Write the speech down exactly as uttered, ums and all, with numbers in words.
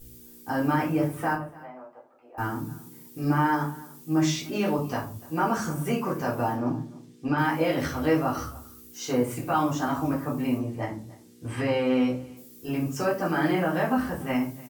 על מה יצא אצלנו את הפגיעה, מה משאיר אותה, מה מחזיק אותה בנו, מה הערך, הרווח שסיפרנו שאנחנו מקבלים מזה. ולמצוא את המענה לרווח הזה